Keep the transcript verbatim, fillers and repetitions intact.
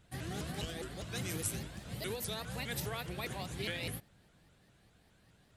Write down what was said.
What venue is it? It was uh, Planet's Rock and White House.